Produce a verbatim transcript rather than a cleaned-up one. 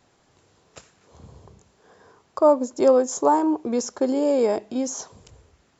как сделать слайм без клея из